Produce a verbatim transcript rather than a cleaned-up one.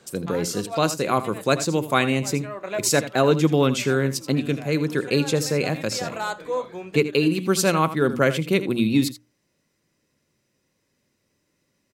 than braces. Plus, they offer flexible financing, accept eligible insurance, and you can pay with your H S A F S A. Get eighty percent off your impression kit when you use